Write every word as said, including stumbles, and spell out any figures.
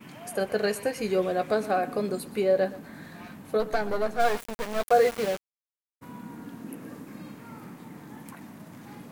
extraterrestres y yo me la pasaba con dos piedras frotándolas a ver si se me aparecían.